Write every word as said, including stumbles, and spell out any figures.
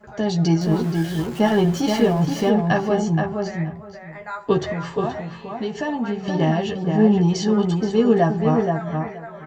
partage des eaux vers les différentes fermes avoisinantes. Autrefois, les femmes du village venaient se retrouver au lavoir